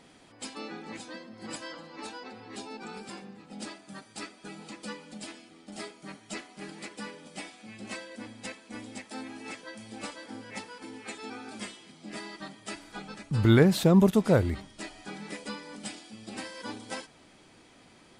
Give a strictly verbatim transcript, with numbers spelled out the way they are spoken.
Μπλε σαν πορτοκάλι.